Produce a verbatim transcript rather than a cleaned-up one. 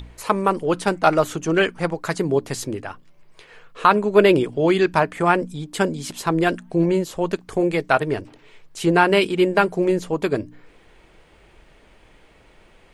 삼만 오천 달러 수준을 회복하지 못했습니다. 한국은행이 오일 발표한 이천이십삼 년 국민소득 통계에 따르면 지난해 일 인당 국민소득은